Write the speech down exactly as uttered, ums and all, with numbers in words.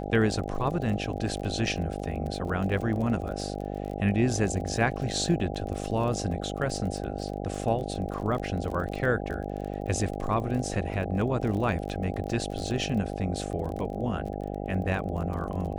There is a providential disposition of things around every one of us, and it is as exactly suited to the flaws and excrescences, the faults and corruptions of our character, as if Providence had had no other life to make a disposition of things for but one, and that one our own.